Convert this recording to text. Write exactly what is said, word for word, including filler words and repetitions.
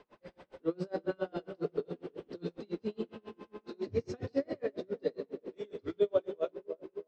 रोजाना